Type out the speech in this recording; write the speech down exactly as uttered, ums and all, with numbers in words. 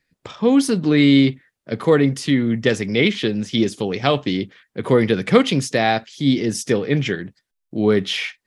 supposedly, according to designations, he is fully healthy. According to the coaching staff, he is still injured, which